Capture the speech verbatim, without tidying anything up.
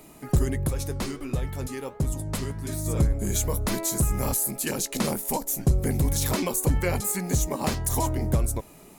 Im Königreich der Pöbelein kann jeder Besuch tödlich sein. Ich mach Bitches nass und ja, ich knall Fotzen. Wenn du dich ranmachst, dann werden sie nicht mehr halb trocken. Ich bin ganz